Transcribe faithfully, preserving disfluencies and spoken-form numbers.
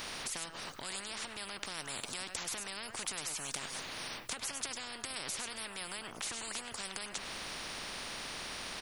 어린이 한 명을 포함해 열다섯 명을 구조했습니다. 탑승자 가운데 서른한 명은 중국인 관광객